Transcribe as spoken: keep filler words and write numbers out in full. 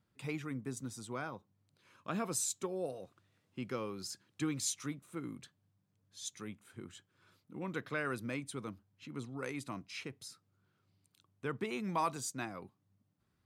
catering business as well. I have a stall, he goes, doing street food. Street food. No wonder Claire is mates with him. She was raised on chips. They're being modest now.